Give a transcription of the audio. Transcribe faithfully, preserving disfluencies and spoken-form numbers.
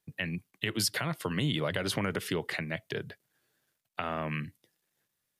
and it was kind of for me, like, I just wanted to feel connected. Um,